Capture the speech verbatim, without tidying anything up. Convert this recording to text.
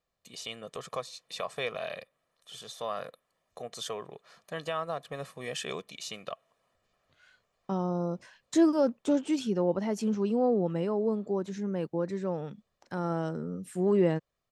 底薪的，都是靠小费来就是算工资收入。但是加拿大这边的服务员是有底薪的。呃，这个就是具体的我不太清楚，因为我没有问过，就是美国这种呃服务员